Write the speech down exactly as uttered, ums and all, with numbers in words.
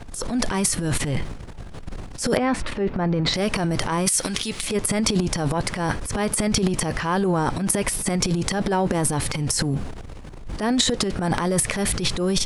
und Eiswürfel. Zuerst füllt man den Shaker mit Eis und gibt vier Zentiliter Wodka, zwei Zentiliter Kahlua und sechs Zentiliter Blaubeersaft hinzu. Dann schüttelt man alles kräftig durch